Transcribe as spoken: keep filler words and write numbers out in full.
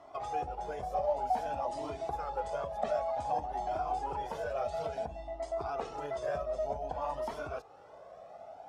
I've been the place I always said I would. Time to bounce back and hold it down when they said I couldn't. I done went down the road, mama said I